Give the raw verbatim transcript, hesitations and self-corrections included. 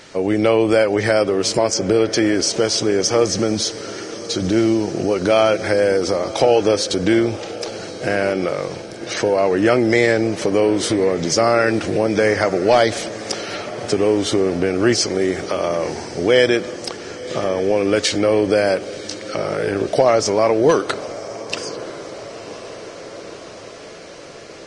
We know that we have the responsibility, especially as husbands, to do what God has uh, called us to do. And uh, for our young men, for those who are desiring to one day have a wife, to those who have been recently uh, wedded, uh, I want to let you know that uh, it requires a lot of work.